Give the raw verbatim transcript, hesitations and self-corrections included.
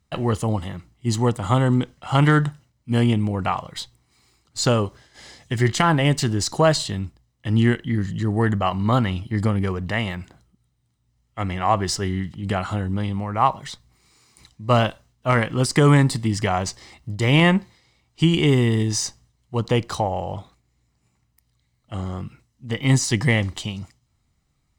worth on him. He's worth a hundred hundred million more dollars. So if you're trying to answer this question and you're you're you're worried about money, you're going to go with Dan. I mean, obviously you, you got a hundred million more dollars. But all right, let's go into these guys. Dan, he is what they call um, the Instagram king.